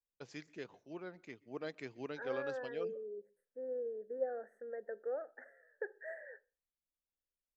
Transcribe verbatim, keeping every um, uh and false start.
Decir que juran, que juran, que juran que hablan español. Ay, sí, Dios, me tocó.